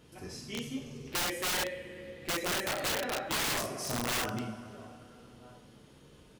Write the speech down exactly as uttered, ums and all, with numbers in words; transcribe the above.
Sí, que se, que se desaparezca la tierra. Samani.